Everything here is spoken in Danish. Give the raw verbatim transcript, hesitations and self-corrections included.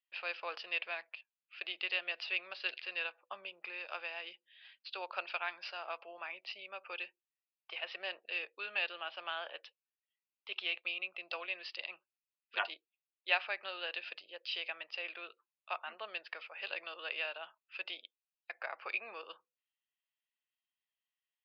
for i forhold til netværk. Fordi det der med at tvinge mig selv til netop at mingle og være i store konferencer og bruge mange timer på det, det har simpelthen øh, udmattet mig så meget, at det giver ikke mening. Det er en dårlig investering. Fordi ja. jeg får ikke noget ud af det, fordi jeg tjekker mentalt ud. Og andre mennesker får heller ikke noget ud af, at jeg er der. Fordi jeg gør på ingen måde.